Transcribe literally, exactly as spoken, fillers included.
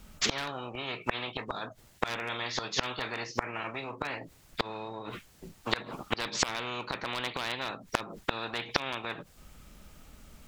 यहाँ होंगी एक महीने के बाद, पर मैं सोच रहा हूँ कि अगर इस बार ना भी हो पाए तो जब जब साल खत्म होने को आएगा तब तो देखता हूँ अगर